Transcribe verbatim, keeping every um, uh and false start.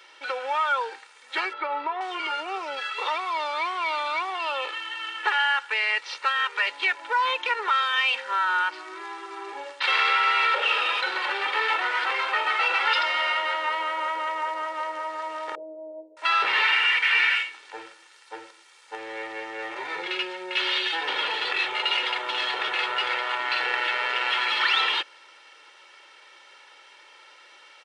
The world, just a lone wolf. Oh. Stop it, stop it. You're breaking my heart.